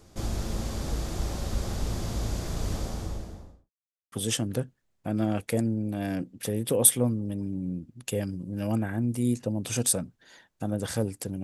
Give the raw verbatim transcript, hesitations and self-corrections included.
البوزيشن ده انا كان آه، ابتديته اصلا من كام، من وانا عندي تمنتاشر سنة. انا دخلت من